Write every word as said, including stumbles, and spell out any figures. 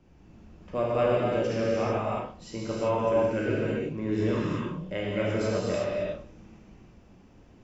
Tua Phan Industrial Park, Singapore Philatelic Museum, and Raffles Hotel.